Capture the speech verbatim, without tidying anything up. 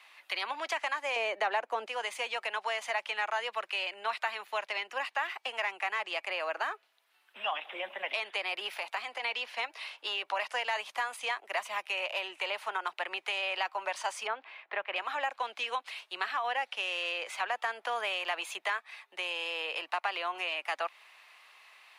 Teníamos muchas ganas de, de hablar contigo, decía yo que no puede ser aquí en la radio porque no estás en Fuerteventura, estás en Gran Canaria, creo, ¿verdad? No, estoy en Tenerife. En Tenerife, estás en Tenerife y por esto de la distancia, gracias a que el teléfono nos permite la conversación, pero queríamos hablar contigo y más ahora que se habla tanto de la visita del Papa León catorce.